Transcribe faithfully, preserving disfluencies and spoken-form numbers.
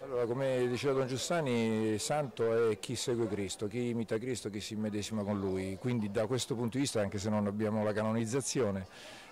Allora, come diceva Don Giussani, santo è chi segue Cristo, chi imita Cristo, chi si immedesima con Lui, quindi da questo punto di vista, anche se non abbiamo la canonizzazione,